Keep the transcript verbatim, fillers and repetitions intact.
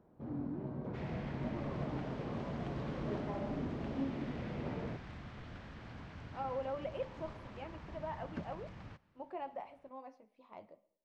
اه ولو لقيت شخص بيعمل كده بقى قوي قوي، ممكن ابدا احس ان هو مثلا في حاجه.